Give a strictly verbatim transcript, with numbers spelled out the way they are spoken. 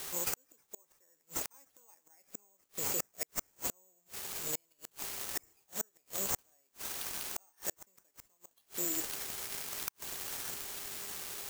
Well, this is pork servings. I feel like rice noodles is just like so many servings. Like, uh, it seems like so much food.